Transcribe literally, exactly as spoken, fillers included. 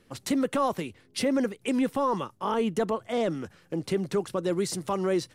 That's Tim McCarthy, chairman of Imupharma, I M M, and Tim talks about their recent fundraise